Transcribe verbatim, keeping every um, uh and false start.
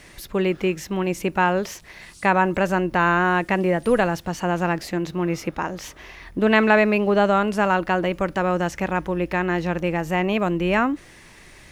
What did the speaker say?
polítics municipals que van presentar candidatura a les passades eleccions municipals. Donem la benvinguda, doncs, a l'alcalde i portaveu d'Esquerra Republicana, Jordi Gazeni. Bon dia.